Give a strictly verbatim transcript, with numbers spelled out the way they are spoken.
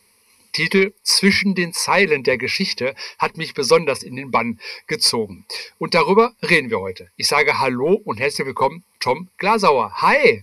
Titel Zwischen den Zeilen der Geschichte hat mich besonders in den Bann gezogen. Und darüber reden wir heute. Ich sage Hallo und herzlich willkommen, Tom Glasauer. Hi!